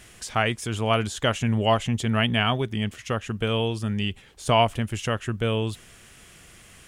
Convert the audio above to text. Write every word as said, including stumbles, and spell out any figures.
hikes. There's a lot of discussion in Washington right now with the infrastructure bills and the soft infrastructure bills.